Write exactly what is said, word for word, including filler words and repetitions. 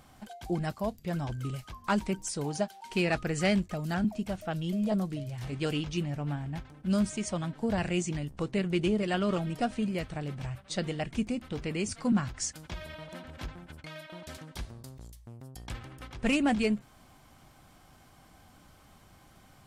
Una coppia nobile, altezzosa, che rappresenta un'antica famiglia nobiliare di origine romana, non si sono ancora arresi nel poter vedere la loro unica figlia tra le braccia dell'architetto tedesco Max. Prima di entrare